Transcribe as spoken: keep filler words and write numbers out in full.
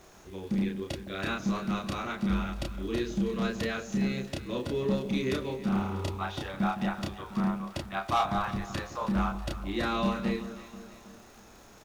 Envolvido desgraçada para cá, por isso nós é assim, louco, louco e revoltado. Mas chega perto do mano, é pra mais de ser soldado. E a ordem